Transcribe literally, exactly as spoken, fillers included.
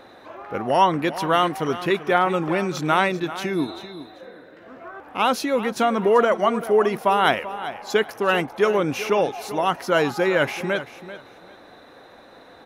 But Wong gets around for the takedown and wins nine to two. Osseo gets on the board at one forty-five. Sixth-ranked Dylan Schultz locks Isaiah Schmidt.